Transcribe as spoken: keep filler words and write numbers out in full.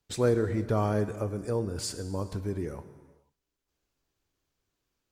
Years later, he died of an illness in Montevideo.